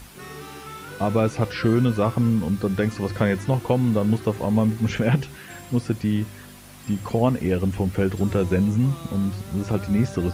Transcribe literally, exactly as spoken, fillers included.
Aber es hat schöne Sachen und dann denkst du, was kann jetzt noch kommen? Dann musst du auf einmal mit dem Schwert musst du die, die Kornähren vom Feld runtersensen und das ist halt die nächste